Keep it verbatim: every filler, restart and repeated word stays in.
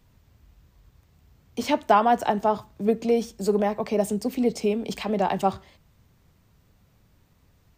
ich habe damals einfach wirklich so gemerkt, okay, das sind so viele Themen, ich kann mir da einfach